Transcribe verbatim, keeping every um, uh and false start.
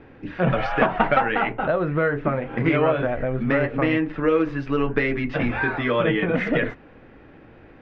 of Steph Curry. That was very funny. He wrote that. That was man, very funny. Man throws his little baby teeth at the audience. Gets